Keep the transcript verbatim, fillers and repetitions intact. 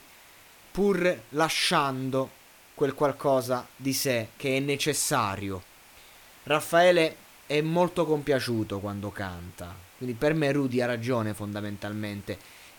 pur lasciando quel qualcosa di sé che è necessario. Raffaele è molto compiaciuto quando canta, quindi per me Rudy ha ragione fondamentalmente.